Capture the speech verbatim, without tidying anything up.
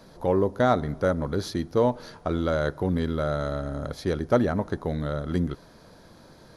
Colloca all'interno del sito al, con il, sia l'italiano che con l'inglese.